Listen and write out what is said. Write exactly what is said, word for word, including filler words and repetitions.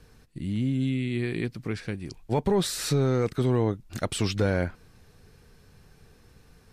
И это происходило. Вопрос, от которого, обсуждая